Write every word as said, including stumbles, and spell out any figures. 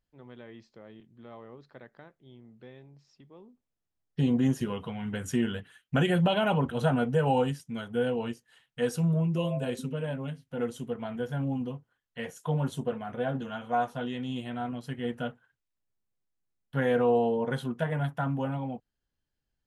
No me la he visto, ahí la voy a buscar acá. Invincible. Invincible, como invencible. Marica, es bacana porque, o sea, no es The Voice, no es de The Voice. Es un mundo donde hay superhéroes, pero el Superman de ese mundo es como el Superman real de una raza alienígena, no sé qué y tal. Pero resulta que no es tan bueno como